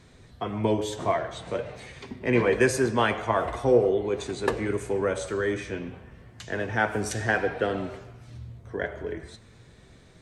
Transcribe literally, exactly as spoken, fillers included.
on most cars. But anyway, this is my car, Cole, which is a beautiful restoration, and it happens to have it done correctly.